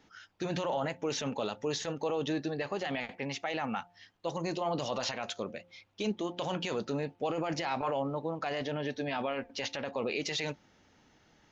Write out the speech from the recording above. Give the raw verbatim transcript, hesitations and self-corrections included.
তুমি ধরো অনেক পরিশ্রম করলা, পরিশ্রম করো যদি তুমি দেখো যে আমি একটা জিনিস পাইলাম না, তখন কিন্তু তোমার মধ্যে হতাশা কাজ করবে। কিন্তু তখন কি হবে, তুমি পরের বার যে আবার অন্য কোনো কাজের জন্য যে তুমি আবার চেষ্টাটা করবে, এই চেষ্টা কিন্তু